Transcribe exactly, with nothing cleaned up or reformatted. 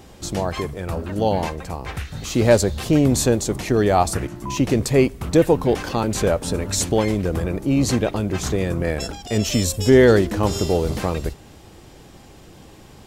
market in a long time. She has a keen sense of curiosity. She can take difficult concepts and explain them in an easy to understand manner. And she's very comfortable in front of the